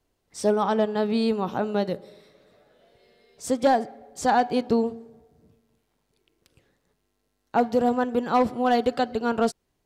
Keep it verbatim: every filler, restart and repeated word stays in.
Sallallahu ala Nabi Muhammad. Sejak saat itu Abdurrahman bin Auf mulai dekat dengan Rasul.